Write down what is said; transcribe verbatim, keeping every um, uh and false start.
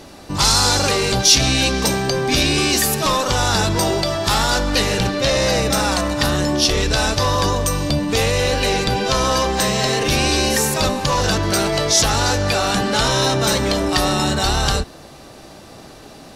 Arre txiko bizkorrago, aterpe bat antxe dago, Belengo herriz kanporata, sakana baino hara.